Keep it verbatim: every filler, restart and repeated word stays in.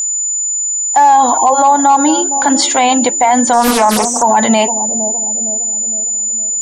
Uh, holonomy constraint depends only on the coordinate.